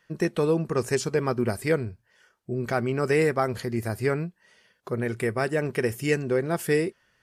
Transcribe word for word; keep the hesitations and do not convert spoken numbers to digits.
todo un proceso de maduración, un camino de evangelización con el que vayan creciendo en la fe